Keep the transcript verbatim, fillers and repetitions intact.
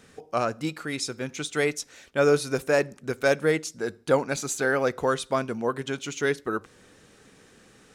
uh, decrease of interest rates. Now, those are the Fed the Fed rates that don't necessarily correspond to mortgage interest rates, but are